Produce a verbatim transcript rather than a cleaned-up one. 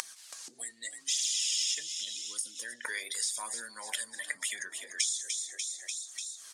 When Shimpy was in third grade, his father enrolled him in a computer course.